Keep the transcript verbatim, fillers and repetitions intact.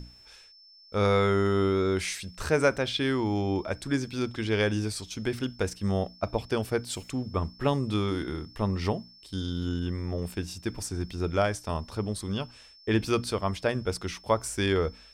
Euh, je suis très attaché au, à tous les épisodes que j'ai réalisés sur Stupéflip parce qu'ils m'ont apporté en fait surtout ben, plein, de, euh, plein de gens qui m'ont félicité pour ces épisodes-là et c'était un très bon souvenir. Et l'épisode sur Rammstein parce que je crois que c'est, euh,